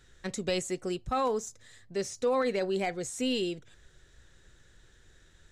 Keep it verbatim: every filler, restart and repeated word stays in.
and to basically post the story that we had received.